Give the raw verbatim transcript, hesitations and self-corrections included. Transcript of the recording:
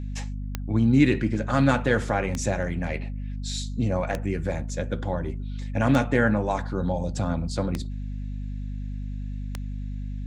We need it because I'm not there Friday and Saturday night, you know, at the events, at the party. And I'm not there in the locker room all the time when somebody's